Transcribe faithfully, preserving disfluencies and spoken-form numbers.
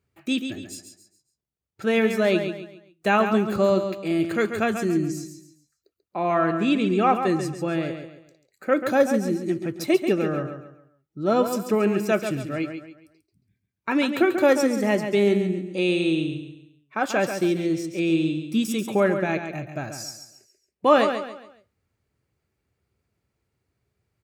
defense. Players like Dalvin Cook and Kirk Cousins are leading the offense, but Kirk Cousins in particular loves to throw interceptions, right? I mean, Kirk Cousins has been a, how should I say this, a decent quarterback at best. But